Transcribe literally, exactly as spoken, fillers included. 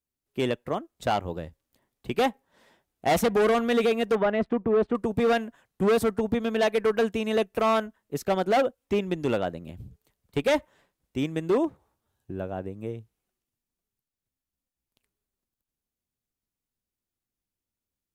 के इलेक्ट्रॉन चार हो गए। ठीक है, ऐसे बोरॉन में लिखेंगे तो one S to to S to to P one, to S और टू पी में मिला के टोटल तीन इलेक्ट्रॉन, इसका मतलब तीन बिंदु लगा देंगे। ठीक है, तीन बिंदु लगा देंगे।